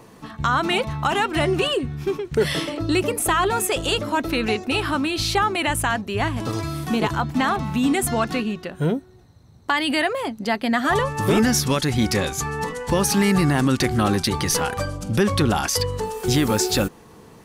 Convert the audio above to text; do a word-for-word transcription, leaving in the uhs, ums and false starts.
आमिर और अब रणवीर। लेकिन सालों से एक हॉट फेवरेट ने हमेशा मेरा साथ दिया है, मेरा अपना वीनस वाटर हीटर। पानी गर्म है, जाके नहा लो। Venus water heaters porcelain enamel technology के साथ, बिल्ट टू लास्ट। ये बस चल